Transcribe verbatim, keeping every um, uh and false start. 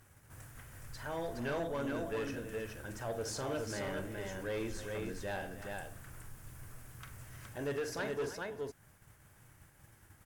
Tell no one the vision until the Son of Man is raised from the dead. And the disciples